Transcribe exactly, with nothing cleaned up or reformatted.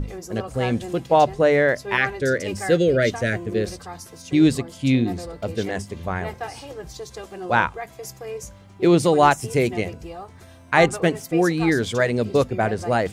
an acclaimed football player, so actor, and civil rights activist, he was accused of domestic violence. Thought, hey, let's just open a wow. breakfast place. It was a lot to take in. I had spent four years writing a book about his life,